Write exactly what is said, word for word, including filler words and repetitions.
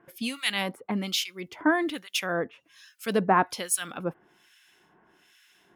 a few minutes, and then she returned to the church for the baptism of a